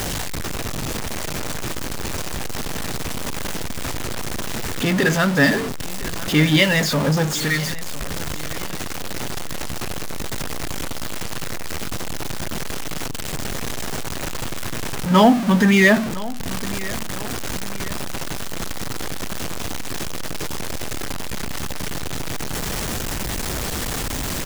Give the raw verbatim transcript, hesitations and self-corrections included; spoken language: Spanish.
Qué interesante, ¿eh? Qué bien eso, esa experiencia. No, no tenía idea. No, no tenía idea.